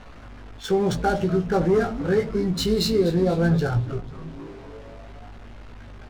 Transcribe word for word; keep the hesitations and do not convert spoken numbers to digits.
sono stati tuttavia reincisi e riarrangiati.